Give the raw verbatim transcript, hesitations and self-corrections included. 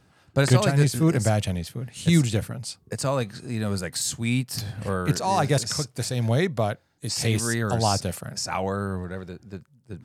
But it's good all Chinese like, food and bad Chinese food. Huge it's, difference. It's all like, you know, it was like sweet or... It's all, I guess, cooked the same way, but it tastes a lot different. Sour or whatever the, the, the